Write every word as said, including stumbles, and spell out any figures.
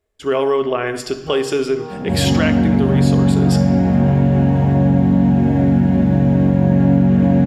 railroad lines to places and extracting the resources.